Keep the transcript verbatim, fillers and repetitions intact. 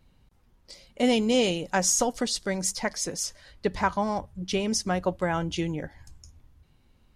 Elle est née à Sulphur Springs, Texas, de parents James Michael Brown Junior